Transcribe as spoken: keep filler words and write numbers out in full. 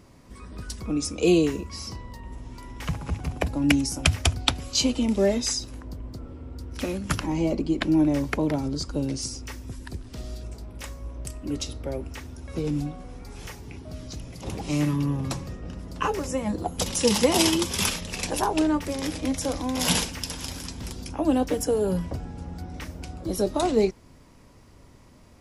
Gonna need some eggs. Gonna need some chicken breasts. Okay, I had to get one that was four dollars because which is broke. Feel me? And um, I was in luck today because I went up in, into um, I went up into into Publix.